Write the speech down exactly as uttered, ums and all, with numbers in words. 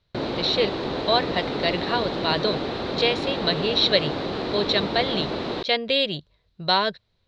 शिल्प और हथकरघा उत्पादों जैसे महेश्वरी, पोचमपल्ली, चंदेरी, बाघ